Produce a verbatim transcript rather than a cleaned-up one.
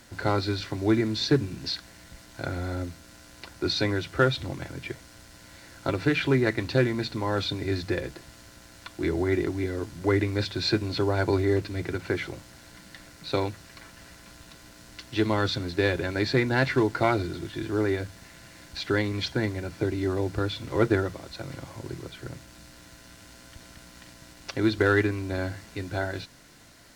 Causes from William Siddons, uh, the singer's personal manager. Unofficially, I can tell you Mister Morrison is dead. We are, wait we are waiting Mister Siddons' arrival here to make it official. So, Jim Morrison is dead, and they say natural causes, which is really a strange thing in a thirty-year-old person, or thereabouts. I don't know how old he was really. He was buried in uh, in Paris.